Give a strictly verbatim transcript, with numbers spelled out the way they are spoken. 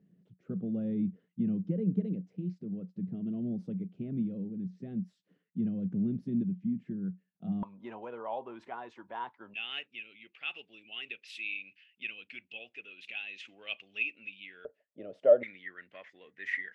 to triple A, you know, getting getting a taste of what's to come, and almost like a cameo in a sense, you know, a glimpse into the future. Um, you know, whether all those guys are back or not, you know, you probably wind up seeing, you know, a good bulk of those guys who were up late in the year, you know, starting the year in Buffalo this year.